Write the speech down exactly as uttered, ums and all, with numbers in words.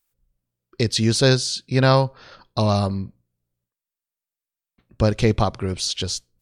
its uses, you know. Um, but K-pop groups just